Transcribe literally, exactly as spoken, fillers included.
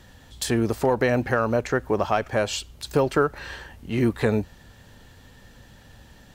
to the four-band parametric with a high-pass filter. You can